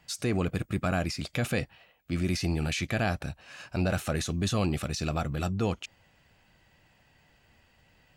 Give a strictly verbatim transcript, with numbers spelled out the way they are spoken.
stevole per prepararsi il caffè, vivirissi una cicarata, andare a fare i suoi bisogni, farisi la barba e la doccia.